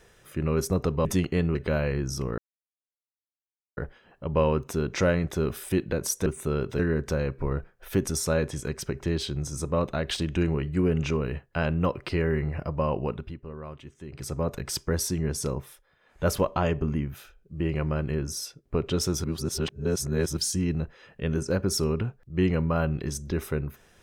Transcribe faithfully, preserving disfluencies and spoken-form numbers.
You know, it's not about fitting in with guys or about uh, trying to fit that step with the stereotype or fit society's expectations. It's about actually doing what you enjoy and not caring about what the people around you think. It's about expressing yourself. That's what I believe being a man is. But just as we've seen in this episode, being a man is different